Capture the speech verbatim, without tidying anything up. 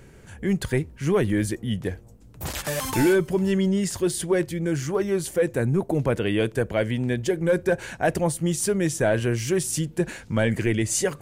Une très joyeuse Eid. Le Premier ministre souhaite une joyeuse fête à nos compatriotes. Pravin Jugnauth a transmis ce message, je cite, « Malgré les circonstances